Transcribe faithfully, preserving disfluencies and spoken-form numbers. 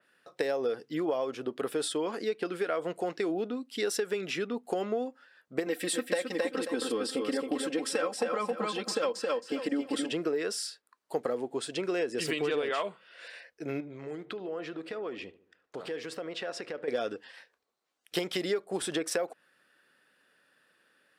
a tela e o áudio do professor, e aquilo virava um conteúdo que ia ser vendido como benefício, benefício técnico, técnico para as pessoas. Quem queria curso de Excel, comprava o curso de Excel. Quem queria o curso de inglês, comprava o curso de inglês. E, assim e vendia legal? Muito longe do que é hoje. Porque é justamente essa que é a pegada. Quem queria curso de Excel...